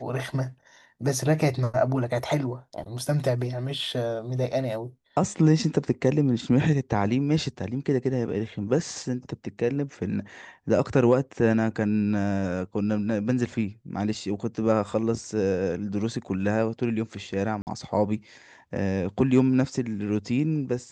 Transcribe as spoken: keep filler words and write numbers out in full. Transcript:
ورخمة، بس لا كانت مقبولة، كانت حلوة يعني، مستمتع بيها، مش آه، مضايقاني أوي. اصل ليش انت بتتكلم مش من ناحيه التعليم؟ ماشي، التعليم كده كده هيبقى رخم، بس انت بتتكلم في ان ده اكتر وقت انا كان آه، كنا بن- بنزل فيه معلش، وكنت بخلص آه، دروسي كلها طول اليوم في الشارع مع اصحابي، آه، كل يوم نفس الروتين. بس